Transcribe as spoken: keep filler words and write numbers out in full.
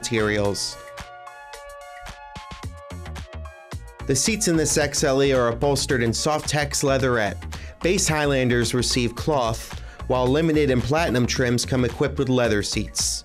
materials. The seats in this X L E are upholstered in Softex leatherette. Base Highlanders receive cloth, while limited and platinum trims come equipped with leather seats.